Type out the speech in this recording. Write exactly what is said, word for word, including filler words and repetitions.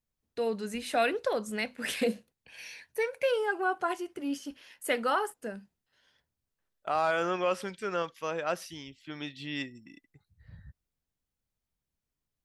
Todos e choro em todos, né? Porque sempre tem alguma parte triste. Você gosta? Ah, eu não gosto muito não. pra falar- Assim, filme de